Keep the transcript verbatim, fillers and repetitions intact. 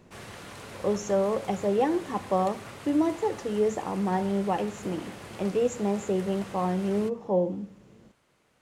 Also, as a young couple, we wanted to use our money wisely, and this meant saving for a new home.